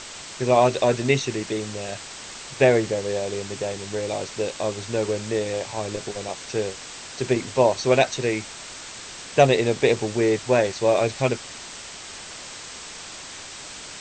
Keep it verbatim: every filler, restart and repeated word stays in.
because I'd, I'd initially been there very, very early in the game and realised that I was nowhere near high level enough to, to beat the boss. So I'd actually done it in a bit of a weird way. So I, I'd kind of